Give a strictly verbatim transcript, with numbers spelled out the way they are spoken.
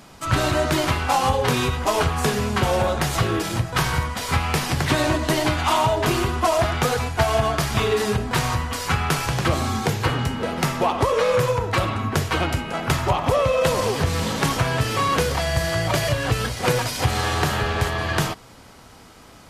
Could have been all we hoped and more too. Could have been all we hoped but for you. Dum dum dum, wahoo! Dum dum dum, wahoo!